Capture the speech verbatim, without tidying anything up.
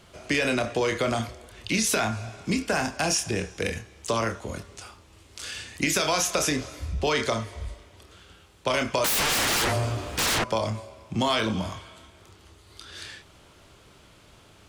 pienenä poikana, isä, mitä S D P tarkoittaa? Isä vastasi, poika, parempaa, parempaa maailmaa.